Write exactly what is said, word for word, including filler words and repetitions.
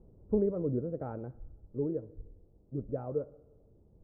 พรุ่งนี้มันหมดหยุดราชการนะรู้ยังหยุดยาวด้วย